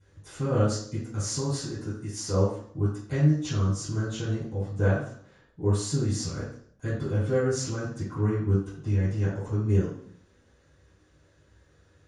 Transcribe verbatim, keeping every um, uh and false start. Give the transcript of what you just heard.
First, it associated itself with any chance mentioning of death or suicide, and to a very slight degree with the idea of a meal.